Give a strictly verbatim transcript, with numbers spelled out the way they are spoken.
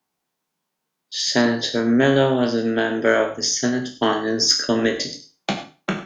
Senator Miller was a member of the Senate Finance Committee.